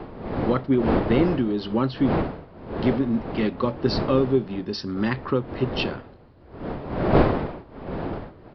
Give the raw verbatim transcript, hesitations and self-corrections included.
What we will then do is, once we've given, got this overview, this macro picture,